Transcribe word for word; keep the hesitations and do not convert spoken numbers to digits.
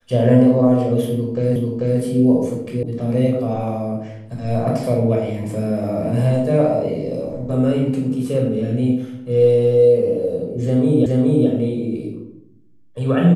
جعلني أراجع سلوكاتي وأفكر بطريقة آه، أكثر وعيا. فهذا آه، ربما يمكن كتاب يعني آه، جميل جميل يعني يعلم